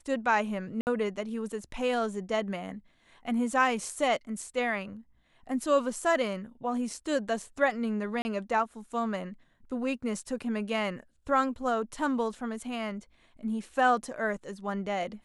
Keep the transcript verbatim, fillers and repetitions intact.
stood by him noted that he was as pale as a dead man, and his eyes set and staring. And so of a sudden, while he stood thus threatening the ring of doubtful foemen, the weakness took him again, Throngplo tumbled from his hand, and he fell to earth as one dead.